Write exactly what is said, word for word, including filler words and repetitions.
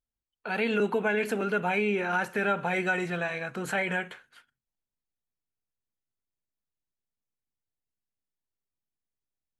अरे loco pilot से बोलते भाई आज तेरा भाई गाड़ी चलाएगा तो साइड हट।